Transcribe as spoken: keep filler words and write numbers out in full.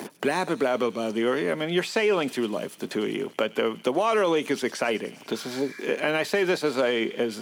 blah, blah, blah, blah, blah. I mean, you're sailing through life, the two of you. But the the water leak is exciting. This is, and I say this as a as